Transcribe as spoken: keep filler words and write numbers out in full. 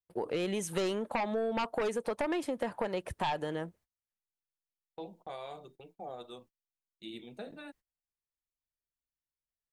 eles veem como uma coisa totalmente interconectada, né? Concordo, concordo. E muitas vezes